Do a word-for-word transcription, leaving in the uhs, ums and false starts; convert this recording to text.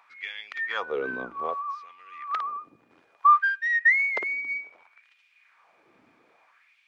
Gang together in the hot summer evening.